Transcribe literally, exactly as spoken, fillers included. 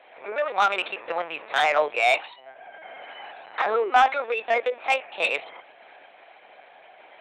You really want me to keep doing these title gags? Oh, Margarita the Typecase.